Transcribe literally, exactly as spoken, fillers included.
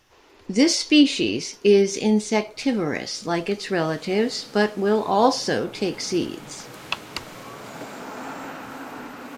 This species is insectivorous like its relatives, but will also take seeds.